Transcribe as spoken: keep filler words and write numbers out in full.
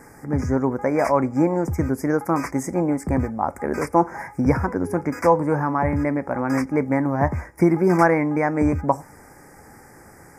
में ज़रूर बताइए। और ये न्यूज़ थी दूसरी दोस्तों। हम तीसरी न्यूज़ की भी बात करें दोस्तों, यहाँ पे दोस्तों टिकटॉक जो है हमारे इंडिया में परमानेंटली बैन हुआ है, फिर भी हमारे इंडिया में एक बहुत